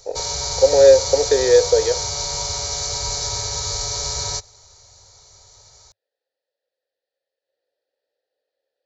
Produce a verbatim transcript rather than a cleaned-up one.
¿Cómo, es, ¿Cómo se vive eso allá?